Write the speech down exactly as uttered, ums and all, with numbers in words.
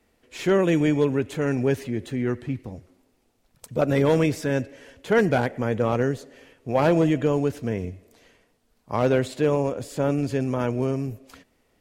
Surely we will return with you to your people. But Naomi said, Turn back, my daughters. Why will you go with me? Are there still sons in my womb?